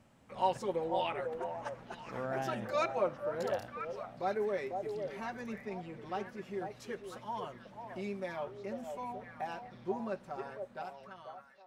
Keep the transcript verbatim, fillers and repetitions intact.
Also the water. Right. It's a good one, Fred. Yeah. By the way, if you have anything you'd like to hear tips on, email info at boomatime dot com.